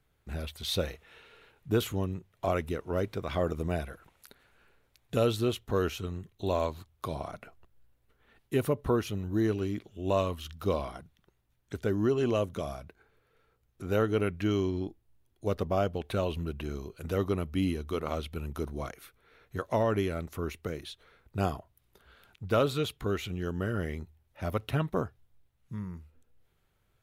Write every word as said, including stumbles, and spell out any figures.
has to say. This one ought to get right to the heart of the matter. Does this person love God? If a person really loves God, if they really love God, they're going to do what the Bible tells them to do, and they're going to be a good husband and good wife. You're already on first base. Now, does this person you're marrying have a temper? Hmm.